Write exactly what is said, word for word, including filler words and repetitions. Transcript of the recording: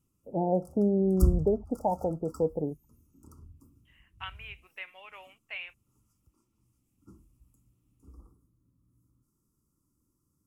é, se identificar como pessoa preta? Amigo, demorou um tempo.